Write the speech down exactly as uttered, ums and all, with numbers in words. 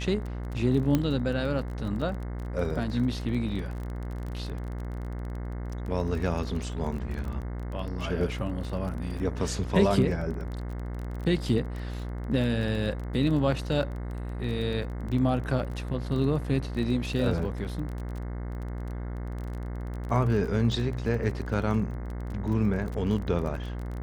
şey. Jelibon'da da beraber attığında evet. bence mis gibi gidiyor. İkisi. Vallahi ağzım sulandı ya. Vallahi şöyle ya şu an olsa var diye. Yapasın falan peki, geldi. Peki e, benim o başta e, bir marka çikolatalı gofret dediğim şeye evet. nasıl bakıyorsun? Abi öncelikle Eti Karam Gurme onu döver.